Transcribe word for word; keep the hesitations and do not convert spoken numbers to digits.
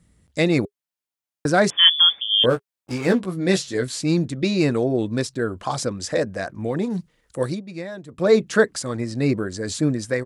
Anyway, as I said, the imp of mischief seemed to be in old Mister Possum's head that morning, for he began to play tricks on his neighbors as soon as they